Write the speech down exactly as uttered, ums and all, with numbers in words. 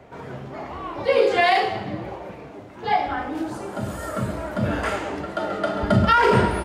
对决累满